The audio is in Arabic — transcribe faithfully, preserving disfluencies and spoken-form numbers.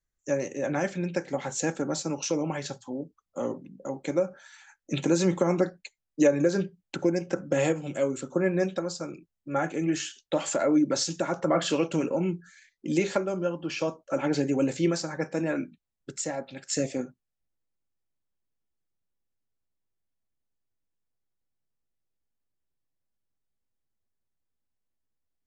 يعني انا عارف ان انت لو هتسافر مثلا، وخصوصا لو هم هيسافروك او او كده، انت لازم يكون عندك، يعني لازم تكون انت باهرهم قوي، فكون ان انت مثلا معاك انجلش تحفه قوي بس انت حتى معاك لغتهم الام، ليه خلاهم ياخدوا شوت على حاجه زي دي؟ ولا في مثلا حاجات تانية بتساعد انك تسافر؟